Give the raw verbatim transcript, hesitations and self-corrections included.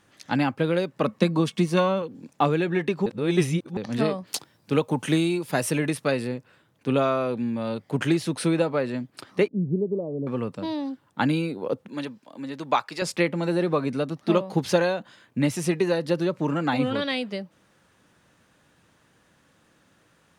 आणि आपल्याकडे प्रत्येक गोष्टीचं अवेलेबिलिटी खूप इझी म्हणजे हो. तुला कुठली फॅसिलिटीज पाहिजे, तुला म, कुठली सुखसुविधा पाहिजे, ते इझिली तुला अवेलेबल होतात. हम्म. आणि अ, म्हणजे म्हणजे तू बाकीच्या स्टेटमध्ये जरी बघितलं तर तुला हो. खूप साऱ्या नेसेसिटीज आहेत ज्या तुझ्या पूर्ण नाही पूर्ण होत. नाही ते